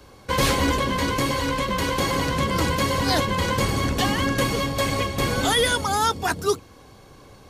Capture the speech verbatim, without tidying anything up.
Ayam apa tuh?